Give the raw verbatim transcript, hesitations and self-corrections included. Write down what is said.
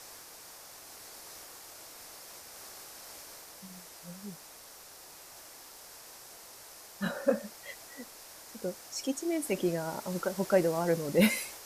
ちょっと敷地面積が北海北海道はあるので